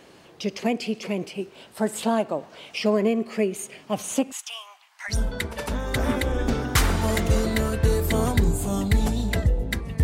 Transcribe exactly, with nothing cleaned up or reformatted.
to twenty twenty for Sligo show an increase of sixteen percent.